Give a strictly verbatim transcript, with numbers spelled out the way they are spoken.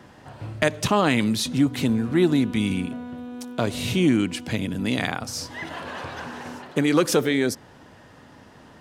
At times, you can really be a huge pain in the ass. And he looks up and he goes,